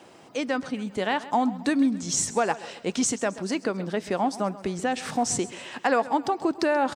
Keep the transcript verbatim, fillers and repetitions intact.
et d'un prix littéraire en deux mille dix, voilà, et qui s'est imposé comme une référence dans le paysage français. Alors, en tant qu'auteur